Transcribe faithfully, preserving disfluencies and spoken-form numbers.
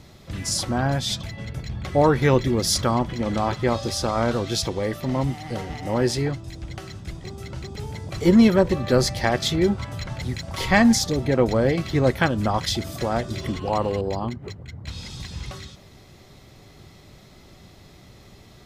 and smashed. Or he'll do a stomp and he'll knock you off the side or just away from him and annoys you. In the event that he does catch you, you can still get away. He like kind of knocks you flat and you can waddle along.